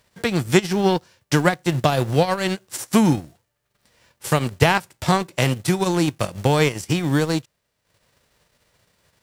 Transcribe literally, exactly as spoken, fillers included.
visual directed by Warren Fu from Daft Punk and Dua Lipa. Boy, is he really...